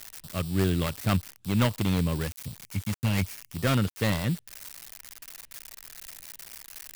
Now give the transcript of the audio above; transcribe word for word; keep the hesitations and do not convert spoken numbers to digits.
I'd really like to come. You're not getting in my restaurant. If you say you don't understand,